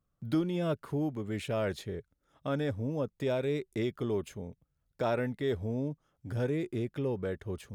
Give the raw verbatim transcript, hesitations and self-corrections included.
દુનિયા ખૂબ વિશાળ છે અને હું અત્યારે એકલો છું કારણ કે હું ઘરે એકલો બેઠો છું.